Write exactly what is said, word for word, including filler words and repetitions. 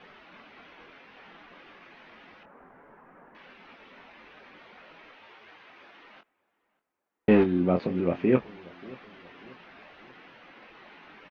El vaso del vacío.